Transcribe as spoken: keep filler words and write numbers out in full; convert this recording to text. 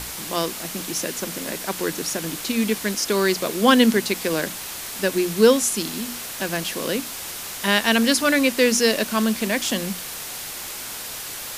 well, I think you said something like upwards of seventy-two different stories, but one in particular that we will see eventually. Uh, and I'm just wondering if there's a, a common connection